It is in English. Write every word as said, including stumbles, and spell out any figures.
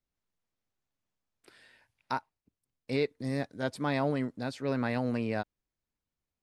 I, it, yeah, that's my only, that's really my only, uh,